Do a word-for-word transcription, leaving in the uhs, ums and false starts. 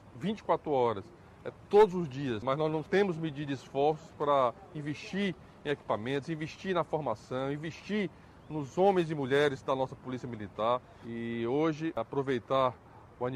vinte e quatro horas, é todos os dias, mas nós não temos medido esforços para investir em equipamentos, investir na formação, investir nos homens e mulheres da nossa Polícia Militar e hoje aproveitar